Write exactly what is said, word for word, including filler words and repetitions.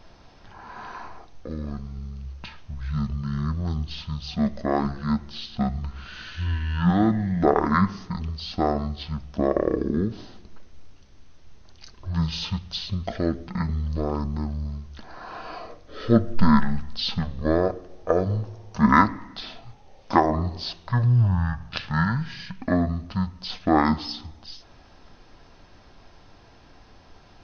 Und wir nehmen sie sogar jetzt dann hier live in Sansibar auf. Wir sitzen gerade in meinem Hotelzimmer am Bett, ganz gemütlich, und die zwei sitzen